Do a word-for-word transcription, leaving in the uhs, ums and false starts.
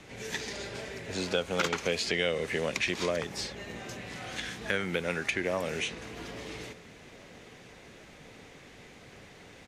This is definitely the place to go if you want cheap lights. Haven't been under two dollars.